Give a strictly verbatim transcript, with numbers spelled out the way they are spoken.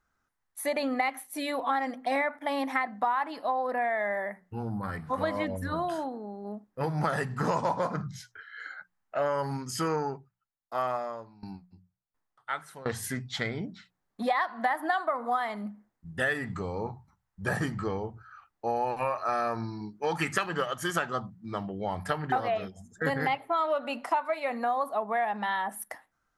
Sitting next to you on an airplane had body odor. Oh my What would you God. do? Oh my God. Um, so um ask for a seat change. Yep, that's number one. There you go. There you go. Or um okay, tell me the since I got number one, tell me the Okay, others. the next one would be cover your nose or wear a mask.